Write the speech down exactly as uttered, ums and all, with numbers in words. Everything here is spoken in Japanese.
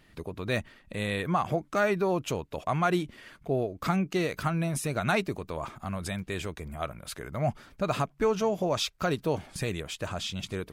ってことで、えー、まあ北海道庁とあんまりこう関係関連性がないということはあの前提条件にあるんですけれども、ただ発表情報はしっかりと整理をして発信していると